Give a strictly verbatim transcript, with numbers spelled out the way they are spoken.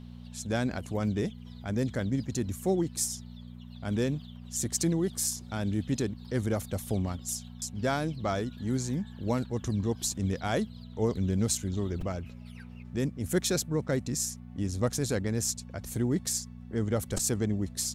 It's done at one day, and then can be repeated four weeks, and then sixteen weeks, and repeated every after four months. It's done by using one or two drops in the eye or in the nostrils of the bird. Then infectious bronchitis is vaccinated against at three weeks, every after seven weeks.